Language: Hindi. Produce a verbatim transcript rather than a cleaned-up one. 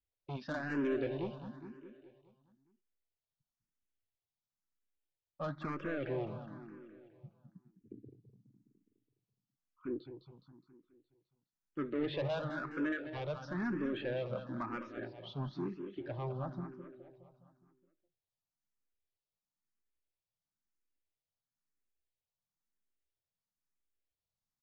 तीसरा है न्यू दिल्ली और चौथा है रोम। हाँ जी। तो दो शहर अपने भारत से हैं, दो शहर बाहर से हैं। सोचिए कि कहाँ हुआ था।